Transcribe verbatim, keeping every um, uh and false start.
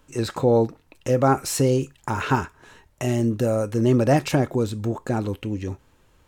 is called Eva Se Aha. And uh, the name of that track was Busca lo Tuyo.